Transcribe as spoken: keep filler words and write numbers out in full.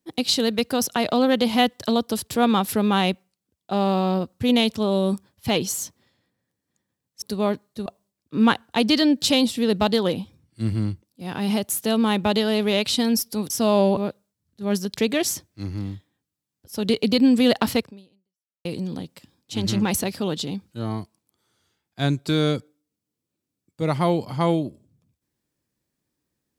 actually, because I already had a lot of trauma from my uh, prenatal phase. Toward to my, I didn't change really bodily. Mm-hmm. Yeah, I had still my bodily reactions to so towards the triggers. Mm-hmm. So it didn't really affect me in like changing mm-hmm. my psychology. Yeah, and uh, but how how